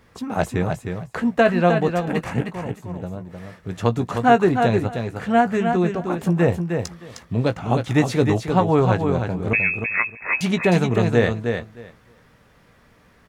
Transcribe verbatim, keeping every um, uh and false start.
하지 마세요. 마세요. 큰 딸이랑 뭐 특별히 다를 건 없습니다만 저도 큰 아들 입장에서, 입장에서 큰 아들도 똑같은데, 똑같은데 뭔가 더 뭔가 기대치가, 기대치가 높아 보여가지고 약간 그런 식 입장에서는 그런데.